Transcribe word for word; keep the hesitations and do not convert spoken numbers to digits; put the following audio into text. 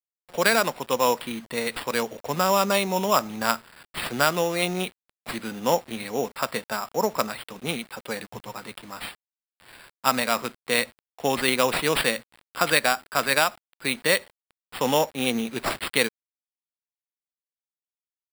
これらの言葉を聞いてそれを行わない者は皆、砂の上に自分の家を建てた愚かな人に例えることができます。雨が降って洪水が押し寄せ、風が風が吹いてその家に打ちつける。